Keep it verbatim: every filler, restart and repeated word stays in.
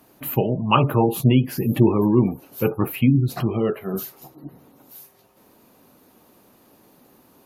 Michael sneaks into her room, but refuses to hurt her.